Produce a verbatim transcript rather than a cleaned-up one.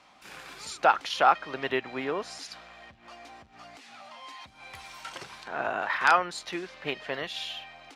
Stock Shock limited wheels. Uh, Houndstooth paint finish.